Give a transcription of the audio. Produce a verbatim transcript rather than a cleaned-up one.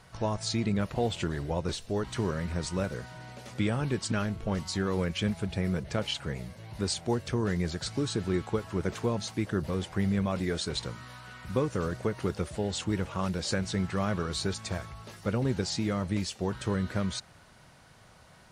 cloth seating upholstery, while the Sport Touring has leather. Beyond its nine point oh inch infotainment touchscreen, the Sport Touring is exclusively equipped with a twelve speaker Bose premium audio system. Both are equipped with the full suite of Honda Sensing driver assist tech, but only the C R V Sport Touring comes